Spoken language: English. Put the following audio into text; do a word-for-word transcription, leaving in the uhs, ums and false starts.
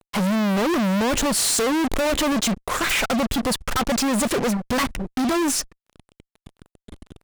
Have you no immortal soul, Porter, that you crush other people's property as if it was black beetles?